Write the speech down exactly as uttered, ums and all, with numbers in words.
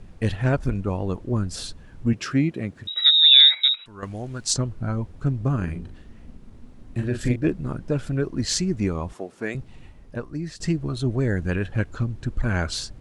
It happened all at once. Retreat and for a moment somehow combined. And if he did not definitely see the awful thing, at least he was aware that it had come to pass.